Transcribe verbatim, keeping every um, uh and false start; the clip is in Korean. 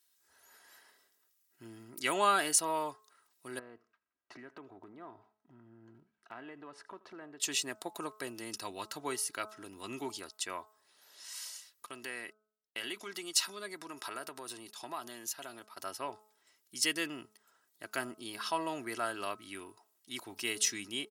음, 영화에서 원래 들렸던 곡은요, 음, 아일랜드와 스코틀랜드 출신의 포크록 밴드인 더 워터보이스가 부른 원곡이었죠. 그런데 엘리 굴딩이 차분하게 부른 발라드 버전이 더 많은 사랑을 받아서 이제는 약간 이 How Long Will I Love You 이 곡의 주인이